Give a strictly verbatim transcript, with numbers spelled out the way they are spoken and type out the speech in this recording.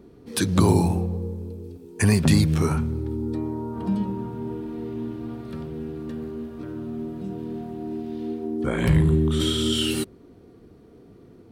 to go any deeper. Thanks.